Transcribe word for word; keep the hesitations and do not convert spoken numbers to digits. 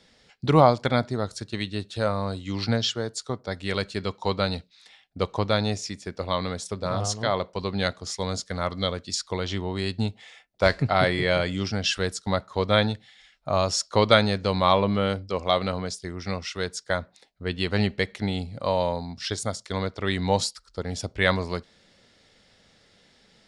Druhá alternatíva, ak chcete vidieť uh, južné Švédsko, tak je letieť do Kodane. Do Kodane, síce je to hlavné mesto Dánska, Áno. ale podobne ako Slovenské národné letisko leží vo Viedni, tak aj uh, južné Švédsko má Kodaň. Uh, z Kodane do Malmö, do hlavného mesta južného Švédska, vedie veľmi pekný um, šestnásťkilometrový most, ktorým sa priamo zletí